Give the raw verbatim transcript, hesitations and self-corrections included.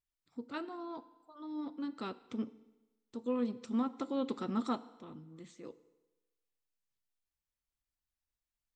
他の、この、なんか、と、ところに泊まったこととかなかったんですよ。